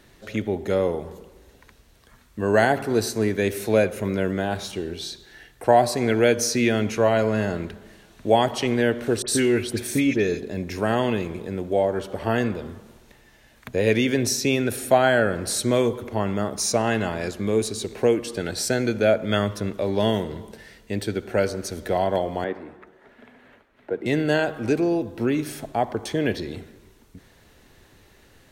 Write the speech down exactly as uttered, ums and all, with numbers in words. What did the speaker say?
People go. Miraculously, they fled from their masters, crossing the Red Sea on dry land, watching their pursuers defeated and drowning in the waters behind them. They had even seen the fire and smoke upon Mount Sinai as Moses approached and ascended that mountain alone into the presence of God Almighty. But in that little brief opportunity,